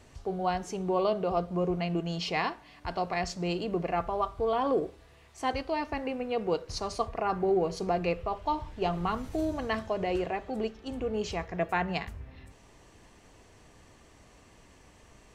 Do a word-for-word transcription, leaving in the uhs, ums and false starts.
Pengumuman Simbolon Dohot Boruna Indonesia atau P S B I beberapa waktu lalu. Saat itu Effendi menyebut sosok Prabowo sebagai tokoh yang mampu menakodai Republik Indonesia ke depannya.